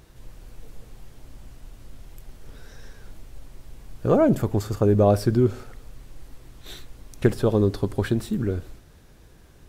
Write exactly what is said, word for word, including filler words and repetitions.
Et voilà, une fois qu'on se sera débarrassé d'eux, quelle sera notre prochaine cible?